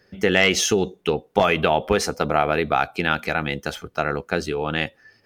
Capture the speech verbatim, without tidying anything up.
lei sotto, poi dopo è stata brava Rybakina chiaramente a sfruttare l'occasione